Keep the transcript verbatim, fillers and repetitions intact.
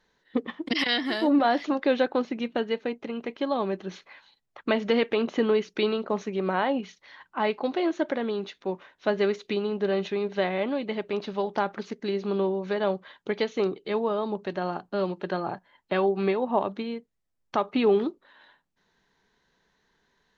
O Aham. máximo que eu já consegui fazer foi trinta quilômetros. Mas de repente, se no spinning conseguir mais, aí compensa pra mim, tipo, fazer o spinning durante o inverno e de repente voltar pro ciclismo no verão. Porque assim, eu amo pedalar, amo pedalar. É o meu hobby top um.